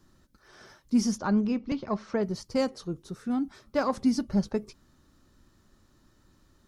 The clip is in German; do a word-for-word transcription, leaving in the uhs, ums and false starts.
Dies ist angeblich auf Fred Astaire zurückzuführen, der auf diese Perspektive